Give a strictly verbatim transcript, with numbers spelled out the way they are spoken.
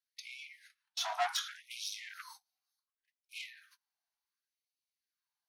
So that's going to be zero, two,